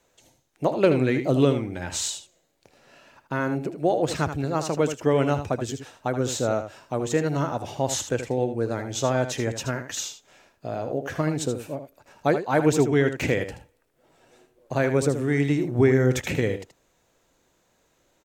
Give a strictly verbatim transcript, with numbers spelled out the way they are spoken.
not lonely, aloneness. And what was happening as I was growing up, I was I was uh, I was in and out of a hospital with anxiety attacks, uh, all kinds of. Uh, I I was a weird kid. I was a really weird kid.